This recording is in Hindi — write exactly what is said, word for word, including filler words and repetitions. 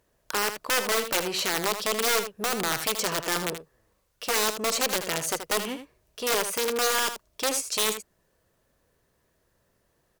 आपको हुई परेशानी के लिए मैं माफ़ी चाहता हूँ। क्या आप मुझे बता सकते हैं कि असल में आप किस चीज़